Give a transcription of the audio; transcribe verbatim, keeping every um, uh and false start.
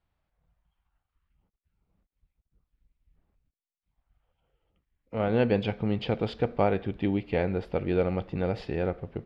Ma noi abbiamo già cominciato a scappare tutti i weekend, a star via dalla mattina alla sera, proprio